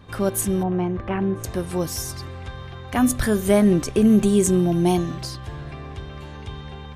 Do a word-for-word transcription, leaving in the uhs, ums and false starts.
kurzen Moment ganz bewusst, ganz präsent in diesem Moment.